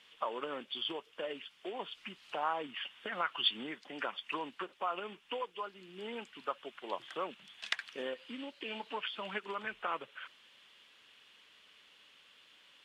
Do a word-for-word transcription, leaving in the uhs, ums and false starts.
restaurantes, hotéis, hospitais, tem lá cozinheiro, tem gastrônomo, preparando todo o alimento da população é, e não tem uma profissão regulamentada.